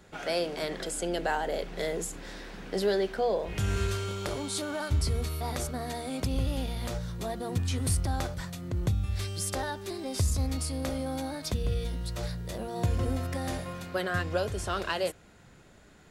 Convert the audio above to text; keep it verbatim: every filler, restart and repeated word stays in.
thing, and to sing about it is is really cool. Don't you run too fast, my dear. Why don't you stop? Just stop and listen to your tears. They're all you've got. When I wrote the song, I didn't